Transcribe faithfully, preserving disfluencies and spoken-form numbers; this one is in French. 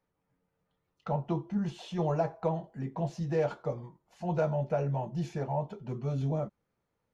Quant aux pulsions, Lacan les considère comme fondamentalement différentes de besoins.